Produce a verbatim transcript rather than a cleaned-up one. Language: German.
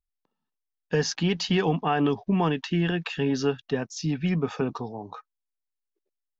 Es geht hier um eine humanitäre Krise der Zivilbevölkerung.